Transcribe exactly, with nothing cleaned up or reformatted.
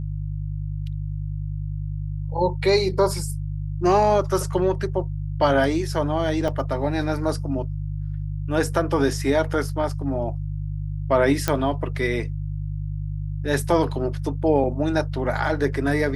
Ok, entonces, no, entonces como un tipo paraíso, ¿no? Ahí la Patagonia no es más como, no es tanto desierto, es más como paraíso, ¿no? Porque es todo como tipo muy natural, de que nadie